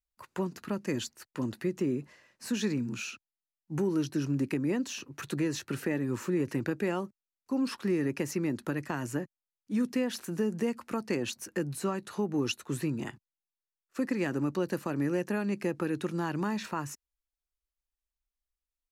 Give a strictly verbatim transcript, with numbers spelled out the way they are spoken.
ponto proteste ponto pt, sugerimos bulas dos medicamentos, portugueses preferem o folheto em papel, como escolher aquecimento para casa e o teste da DECO Proteste a dezoito robôs de cozinha. Foi criada uma plataforma eletrónica para tornar mais fácil